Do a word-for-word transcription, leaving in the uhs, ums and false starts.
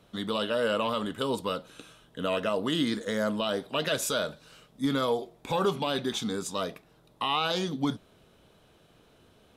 And he'd be like, hey, I don't have any pills, but you know, I got weed. And like, like I said, you know, part of my addiction is like, I would